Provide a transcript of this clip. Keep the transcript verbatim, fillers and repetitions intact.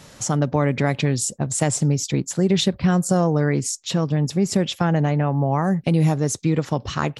on the board of directors of Sesame Street's Leadership Council, Lurie's Children's Research Fund, and I know more. And you have this beautiful podcast